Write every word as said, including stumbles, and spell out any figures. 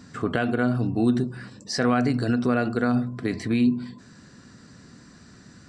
छोटा ग्रह बुध, सर्वाधिक घनत्व वाला ग्रह पृथ्वी,